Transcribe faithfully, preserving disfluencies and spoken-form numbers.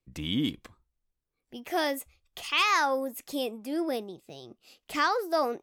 Deep. Because cows can't do anything. Cows don't